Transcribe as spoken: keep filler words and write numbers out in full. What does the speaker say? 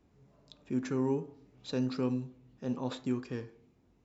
Futuro Centrum and Osteocare